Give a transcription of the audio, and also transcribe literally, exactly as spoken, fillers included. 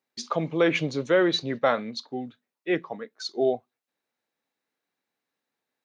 compilations of various new bands called earcomics or